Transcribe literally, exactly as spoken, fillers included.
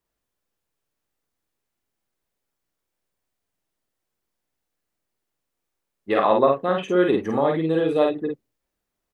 Ya, Allah'tan şöyle, cuma günleri özellikle